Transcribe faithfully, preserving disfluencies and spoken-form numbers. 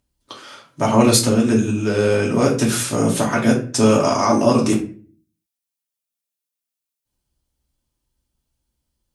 باحاول استغل ال- الوقت في في حاجات على الارض.